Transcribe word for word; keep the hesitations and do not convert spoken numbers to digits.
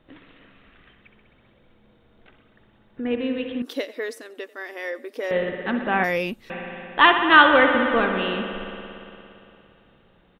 Maybe we can get her some different hair because I'm sorry. That's not working for me.